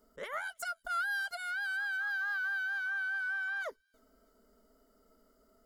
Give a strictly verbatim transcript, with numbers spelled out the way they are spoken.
It's a party!